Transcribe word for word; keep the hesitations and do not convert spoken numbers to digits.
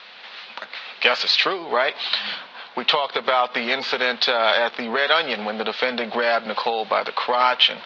I guess it's true, right? We talked about the incident uh, at the Red Onion when the defendant grabbed Nicole by the crotch and